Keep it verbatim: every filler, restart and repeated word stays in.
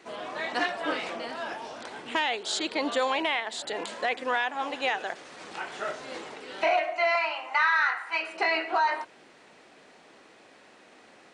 Hey, she can join Ashton. They can ride home together. fifteen, nine, six, two plus